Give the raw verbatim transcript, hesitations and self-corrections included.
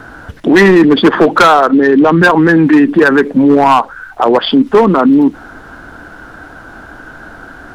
Oui, M. Foka, mais Lambert Mende était avec moi à Washington. À nous